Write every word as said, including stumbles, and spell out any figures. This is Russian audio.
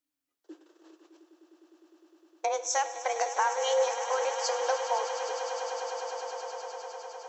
Рецепт приготовления курицы в духовке.